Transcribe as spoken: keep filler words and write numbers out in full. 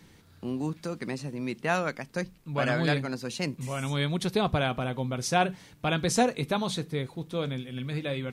Un gusto que me hayas invitado, acá estoy, bueno, para hablar bien con los oyentes. Bueno, muy bien, muchos temas para, para conversar. Para empezar, estamos este, justo en el, en el mes de la diversión.